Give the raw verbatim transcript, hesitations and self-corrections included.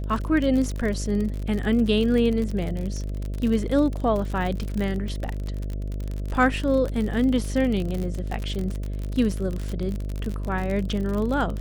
Awkward in his person and ungainly in his manners, he was ill qualified to command respect. Partial and undiscerning in his affections, he was little fitted to acquire general love.